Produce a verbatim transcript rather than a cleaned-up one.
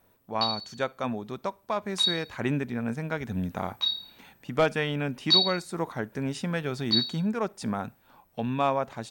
와, 두 작가 모두 떡밥 회수의 달인들이라는 생각이 듭니다. 비바제이는 뒤로 갈수록 갈등이 심해져서 읽기 힘들었지만 엄마와 다시